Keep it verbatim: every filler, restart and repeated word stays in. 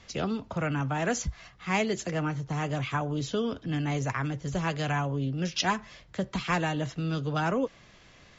እቲኦም ኮሮና ቫይረስ ሓይል ጸገማት ተሃገር ሓዊሱ ንናይ ዝዓመት ዝሃገራዊ ምርጫ ከተሓላለፍ ምግባሩ